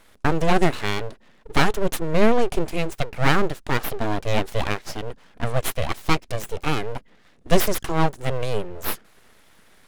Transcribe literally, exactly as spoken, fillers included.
On the other hand, that which merely contains the ground of possibility of the action, of which the effect is the end, this is called the means.